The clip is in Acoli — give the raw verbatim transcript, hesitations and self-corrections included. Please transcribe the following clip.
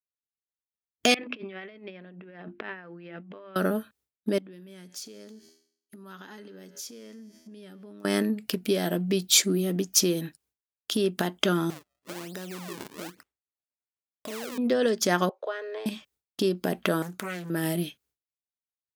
En kinywale nino dwe apar wiye aboro me dwe me acel i mwaka alip acel mia abongwen ki pyerabic wiye abicel ki patong kawiny dolo ocako kwane ki patong praimari.